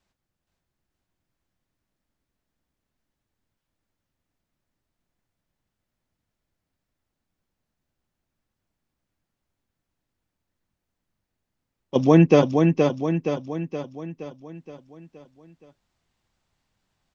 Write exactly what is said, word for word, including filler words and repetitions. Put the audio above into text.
طب وانت وانت وانت وانت وانت وانت وانت وانت